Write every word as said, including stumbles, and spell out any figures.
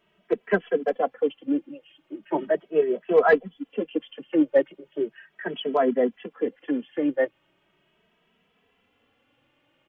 the person that approached me is from that area. So I just took it to say that it's a countrywide. I took it to say that